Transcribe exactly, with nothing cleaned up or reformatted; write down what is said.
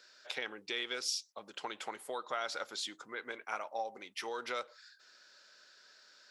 Cameron Davis of the twenty twenty-four class, F S U commitment out of Albany, Georgia.